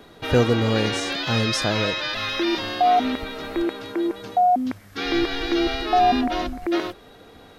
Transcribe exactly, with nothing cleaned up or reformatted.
Fill the noise, I am silent.